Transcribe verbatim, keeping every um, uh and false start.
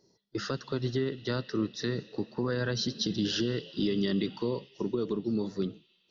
Ifatwa rye ryaturutse ku kuba yarashyikirije iyo nyandiko Urwego rw'Umuvunyi